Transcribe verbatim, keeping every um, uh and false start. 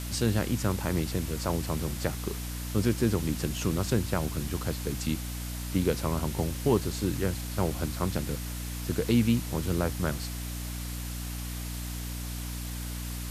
剩下一张台美线的商务舱这种价格，而这这种里程数，那剩下我可能就开始累积第一个长荣航空，或者是要像我很常讲的这个 A V， 或者是 Life Miles。